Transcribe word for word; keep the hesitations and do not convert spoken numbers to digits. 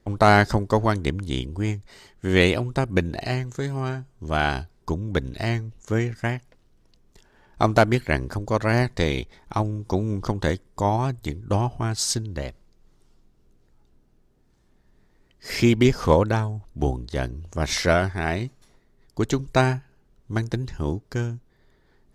Ông ta không có quan điểm dị nguyên, vì vậy ông ta bình an với hoa và cũng bình an với rác. Ông ta biết rằng không có rác thì ông cũng không thể có những đóa hoa xinh đẹp. Khi biết khổ đau, buồn giận và sợ hãi của chúng ta mang tính hữu cơ,